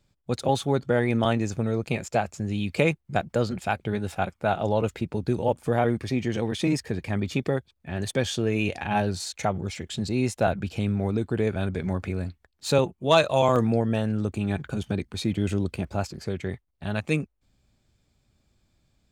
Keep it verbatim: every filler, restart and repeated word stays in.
What's also worth bearing in mind is when we're looking at stats in the U K, that doesn't factor in the fact that a lot of people do opt for having procedures overseas because it can be cheaper. And especially as travel restrictions ease, that became more lucrative and a bit more appealing. So why are more men looking at cosmetic procedures or looking at plastic surgery? And I think